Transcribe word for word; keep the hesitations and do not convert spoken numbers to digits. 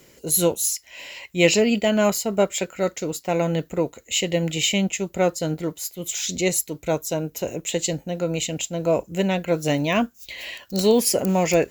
Z U S. Jeżeli dana osoba przekroczy ustalony próg siedemdziesiąt procent lub sto trzydzieści procent przeciętnego miesięcznego wynagrodzenia, Z U S może